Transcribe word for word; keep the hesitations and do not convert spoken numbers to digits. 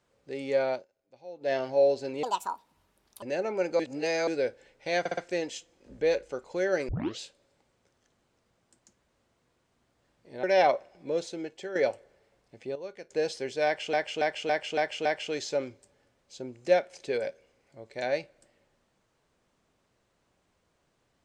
the uh, the hold down holes in the index hole. And then I'm going to go now to the half inch bit for clearing this. And put out most of the material. If you look at this, there's actually actually actually actually actually actually some some depth to it. Okay.